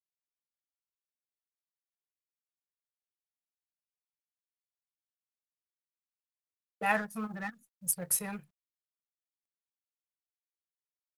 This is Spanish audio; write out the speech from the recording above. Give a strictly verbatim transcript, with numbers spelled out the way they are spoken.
Claro, es una gran satisfacción.